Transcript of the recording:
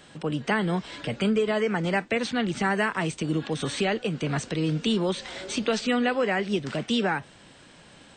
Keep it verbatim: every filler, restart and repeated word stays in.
Metropolitano, que atenderá de manera personalizada a este grupo social en temas preventivos, situación laboral y educativa.